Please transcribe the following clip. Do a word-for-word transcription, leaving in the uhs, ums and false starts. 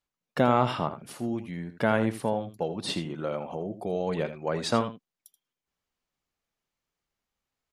家嫻呼籲街坊保持良好個人衛生